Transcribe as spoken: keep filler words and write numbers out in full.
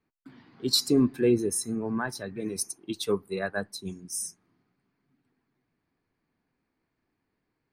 Each team plays a single match against each of the other teams.